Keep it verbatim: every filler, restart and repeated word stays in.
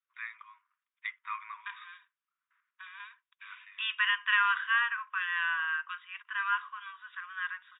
Tengo. TikTok no uso. Uh-huh. Uh-huh. ¿Y para trabajar o para conseguir trabajo no usas alguna red social?